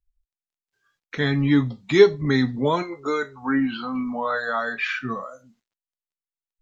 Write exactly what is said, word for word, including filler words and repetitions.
Can you give me one good reason why I should?